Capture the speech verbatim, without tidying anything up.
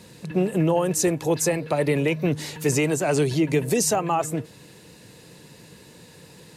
neunzehn Prozent bei den Linken. Wir sehen es also hier gewissermaßen